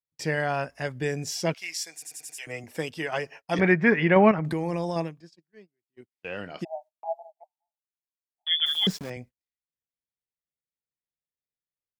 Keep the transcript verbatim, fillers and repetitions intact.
Tara, have been sucky since the beginning. Thank you. I, I'm yeah. going to do it. You know what? I'm going all on. I'm disagreeing with you. Fair enough. You know, listening.